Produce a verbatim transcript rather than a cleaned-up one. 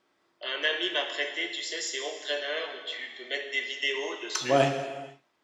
Un ami m'a prêté, tu sais, ces home trainers où tu peux mettre des vidéos dessus. Ouais.